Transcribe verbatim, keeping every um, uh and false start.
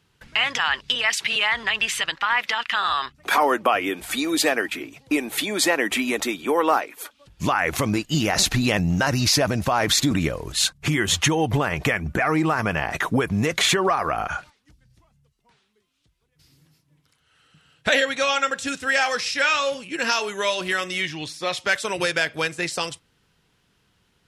And on E S P N nine seven five dot com. Powered by Infuse Energy. Infuse energy into your life. Live from the E S P N ninety-seven point five studios, here's Joel Blank and Barry Laminack with Nick Sharara. Hey, here we go, our number two three-hour show. You know how we roll here on The Usual Suspects on a Way Back Wednesday. Songs